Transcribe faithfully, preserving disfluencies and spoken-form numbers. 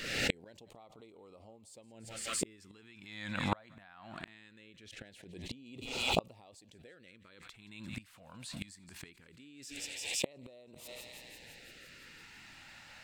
a rental property or the home someone is living in right now, and they just transfer the deed of the house into their name by obtaining the forms using the fake I Ds, and then